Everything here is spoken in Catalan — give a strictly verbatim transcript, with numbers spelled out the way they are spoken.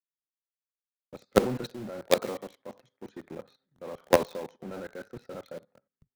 Les preguntes tindran quatre respostes possibles, de les quals sols una d'aquestes serà certa.